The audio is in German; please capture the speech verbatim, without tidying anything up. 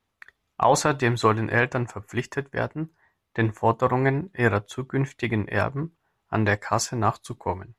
Außerdem sollen Eltern verpflichtet werden, den Forderungen ihrer zukünftigen Erben an der Kasse nachzukommen.